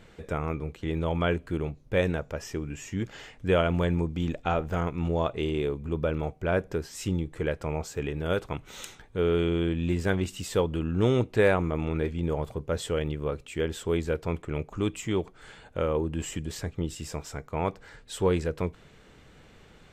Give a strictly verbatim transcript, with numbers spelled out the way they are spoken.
Donc il est normal que l'on peine à passer au-dessus. D'ailleurs la moyenne mobile à vingt mois est globalement plate, signe que la tendance elle est neutre. Euh, les investisseurs de long terme à mon avis ne rentrent pas sur les niveaux actuels, soit ils attendent que l'on clôture euh, au-dessus de cinq mille six cent cinquante, soit ils attendent